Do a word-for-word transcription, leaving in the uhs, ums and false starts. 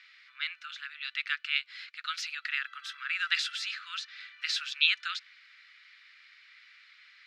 documentos, la biblioteca que, que consiguió crear con su marido, de sus hijos, de sus nietos.